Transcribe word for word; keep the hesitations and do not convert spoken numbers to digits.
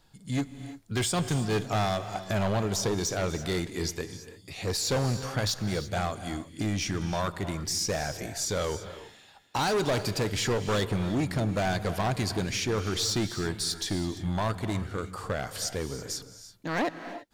You, there's something that, uh, and I wanted to say this out of the gate, is that has so impressed me about you is your marketing savvy. So I would like to take a short break, and when we come back, Avanti's going to share her secrets to marketing her craft. Stay with us. All right.